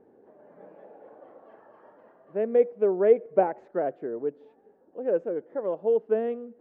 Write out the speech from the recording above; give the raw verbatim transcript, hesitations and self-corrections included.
They make the rake back scratcher, which, look at this, so I cover the whole thing.